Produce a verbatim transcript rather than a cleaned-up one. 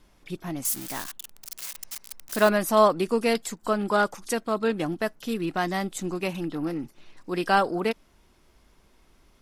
비판했습니다. 그러면서 미국의 주권과 국제법을 명백히 위반한 중국의 행동은 우리가 오래